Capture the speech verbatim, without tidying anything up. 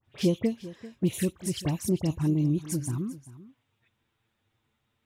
Vierte, wie fügt sich das mit der Pandemie zusammen?